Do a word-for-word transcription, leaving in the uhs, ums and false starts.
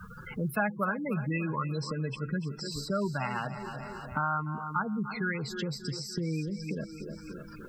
In fact, what I may do on this image, because it's so bad, um, I'd be curious just to see, let's get up here.